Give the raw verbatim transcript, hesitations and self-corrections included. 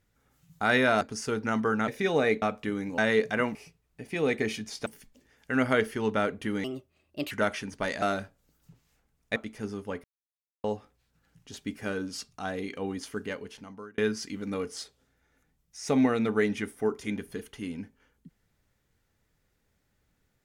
I, uh, episode number, I feel like stop doing, I, I don't, I feel like I should stop, I don't know how I feel about doing introductions by, uh, because of, like, just because I always forget which number it is, even though it's somewhere in the range of fourteen to fifteen.